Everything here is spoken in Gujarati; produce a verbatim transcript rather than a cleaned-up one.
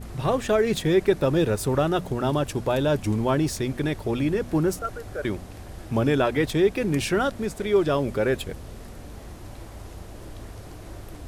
ભાવશાળી છે કે તમે રસોડાના ખૂણામાં છુપાયેલા જૂનવાણી સિંકને ખોલીને પુનઃસ્થાપિત કર્યું. મને લાગે છે કે નિષ્ણાત મિસ્ત્રીઓ જ આવું કરે છે.